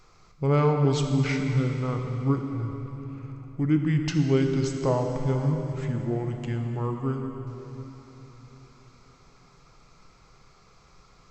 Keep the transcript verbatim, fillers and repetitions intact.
But I almost wish you had not written. Would it be too late to stop him if you wrote again, Margaret?